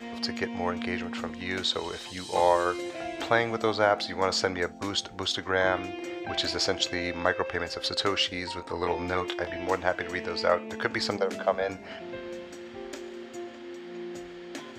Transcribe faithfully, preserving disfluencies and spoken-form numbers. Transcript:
to get more engagement from you. So if you are playing with those apps, you want to send me a boost, Boostagram, which is essentially micropayments of Satoshis with a little note. I'd be more than happy to read those out. There could be some that have come in.